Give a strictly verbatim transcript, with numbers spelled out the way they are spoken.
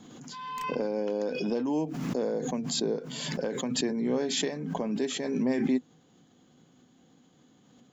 Uh, the loop uh, cont uh, continuation condition may be